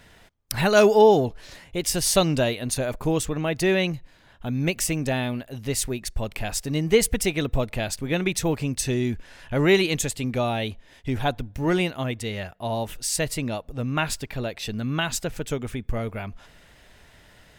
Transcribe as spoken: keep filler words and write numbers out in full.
Hello all, it's a Sunday, and so of course what am I doing? I'm mixing down this week's podcast, and in this particular podcast we're going to be talking to a really interesting guy who had the brilliant idea of setting up the Master Collection, the Master Photography Program.